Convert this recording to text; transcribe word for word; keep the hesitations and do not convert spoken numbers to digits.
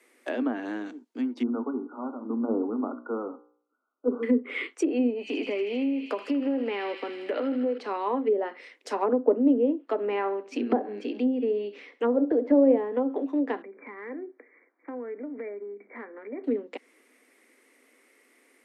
Ê mà, mấy con chim đâu có gì khó đâu, nuôi mèo mới mệt cơ. Chị chị thấy có khi nuôi mèo còn đỡ hơn nuôi chó vì là chó nó quấn mình ấy, còn mèo chị bận chị đi thì nó vẫn tự chơi à, nó cũng không cảm thấy chán. Xong rồi lúc về thì thẳng nó liếc mình một cái.